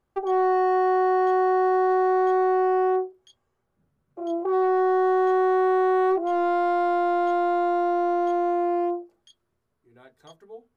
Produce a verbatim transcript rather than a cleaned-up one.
You're not comfortable?